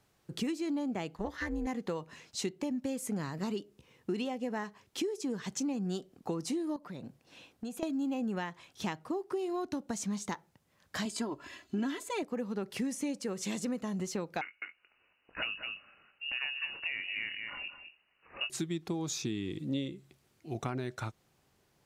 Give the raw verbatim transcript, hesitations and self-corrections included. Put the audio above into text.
きゅうじゅうねんだいこう半になると出店ペースが上がり、売上はきゅうじゅうはちねんにごじゅうおくえん、にせんにねんにはひゃくおくえんを突破しました。会長、なぜこれほど急成長し始めたんでしょうか。設備投資にお金か